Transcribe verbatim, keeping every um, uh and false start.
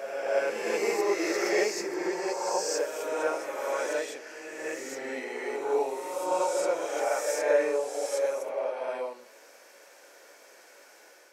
Um, his, his creative, unique concept for the dance improvisation is really, really cool. It's not so much about scale or scales by my own.